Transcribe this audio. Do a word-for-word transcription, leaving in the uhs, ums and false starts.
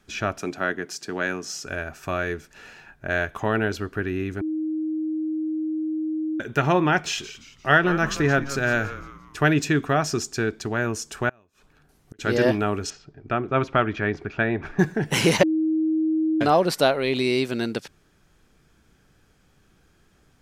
Shots on targets to Wales, uh, five. Uh, corners were pretty even. The whole match, Ireland actually had uh, twenty-two crosses to, to Wales twelve, which I yeah. didn't notice. That, that was probably James McLean. yeah. I noticed that really even in the